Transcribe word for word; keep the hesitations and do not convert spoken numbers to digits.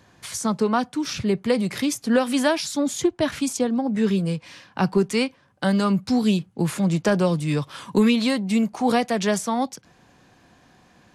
Saint Thomas touche les plaies du Christ, leurs visages sont superficiellement burinés. À côté, un homme pourri au fond du tas d'ordures. Au milieu d'une courette adjacente,